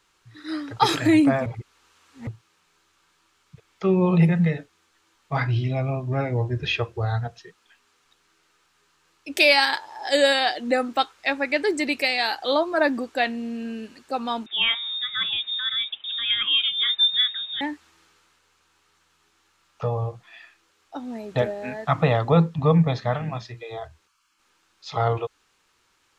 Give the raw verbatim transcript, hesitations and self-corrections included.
Tapi Oh, ternyata iya. betul ya kan, kayak wah gila loh, gue waktu itu shock banget sih. Kayak eh, dampak efeknya tuh jadi kayak lo meragukan kemampuan Tuh. oh my Dan god apa ya, gue gue sampai sekarang masih kayak selalu